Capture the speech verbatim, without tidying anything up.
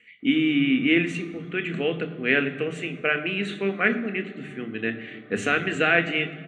E, e ele se encontrou de volta com ela. Então, assim, para mim isso foi o mais bonito do filme, né? Essa amizade entre